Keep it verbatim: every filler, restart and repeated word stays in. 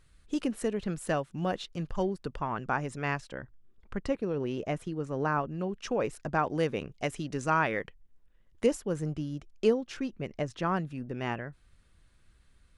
He considered himself much imposed upon by his master, particularly as he was allowed no choice about living as he desired. This was indeed ill treatment as John viewed the matter.